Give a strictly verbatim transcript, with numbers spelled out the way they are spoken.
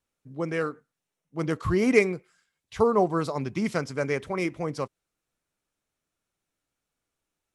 when they're when they're creating turnovers on the defensive end, they had twenty-eight points off